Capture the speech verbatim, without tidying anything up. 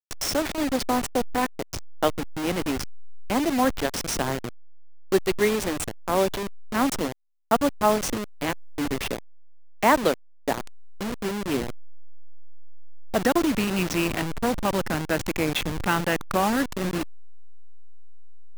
socially responsible practice, helping communities, and a more just society. With degrees in psychology, counseling, public policy, and leadership. Adler dot E D U. A W B E Z and ProPublica investigation found that guards in the